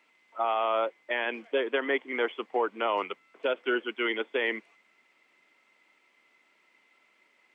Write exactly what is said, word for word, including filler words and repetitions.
uh, and they're, they're making their support known. The protesters are doing the same.